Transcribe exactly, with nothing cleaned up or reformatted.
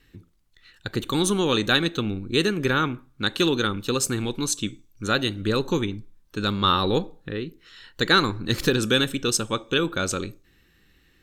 A keď konzumovali, dajme tomu, jeden gram na kilogram telesnej hmotnosti za deň bielkovín, teda málo, hej, tak áno, niektoré z benefitov sa fakt preukázali.